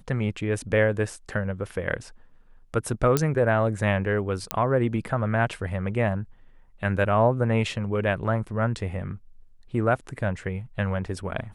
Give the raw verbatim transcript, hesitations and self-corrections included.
Demetrius bear this turn of affairs. But supposing that Alexander was already become a match for him again, and that all the nation would at length run to him, he left the country and went his way.